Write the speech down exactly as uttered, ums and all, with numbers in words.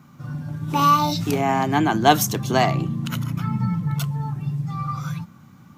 Play. Yeah, Nana loves to play.